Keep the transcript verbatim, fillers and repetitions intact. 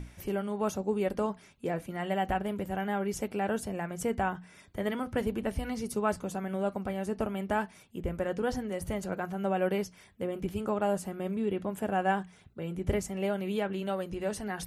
cielo nuboso cubierto y al final de la tarde empezarán a abrirse claros en la meseta. Tendremos precipitaciones y chubascos a menudo acompañados de tormenta y temperaturas en descenso, alcanzando valores de veinticinco grados en Bembibre y Ponferrada, veintitrés en León y Villablino, veintidós en Asturias.